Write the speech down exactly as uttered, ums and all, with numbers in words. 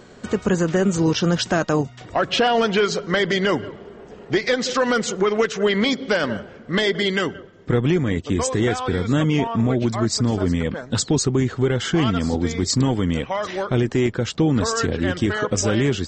Президент Злучених Штатів. Our challenges may be new. The instruments with which we meet them may be new. Проблемы, якія стаяць перад намі, могуць быць новымі. Спосабы іх вырашэння могуць быць новымі. Але тыя каштоўнасці, ад якіх залежыць